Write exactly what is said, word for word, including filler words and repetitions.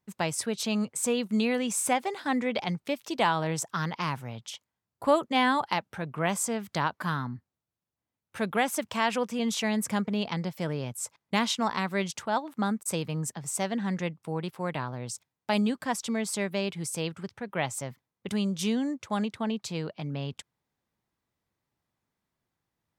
by switching save nearly seven hundred fifty dollars on average. Quote now at Progressive dot com. Progressive Casualty Insurance Company and Affiliates. National average twelve-month savings of seven hundred forty-four dollars by new customers surveyed who saved with Progressive between June twenty twenty-two and May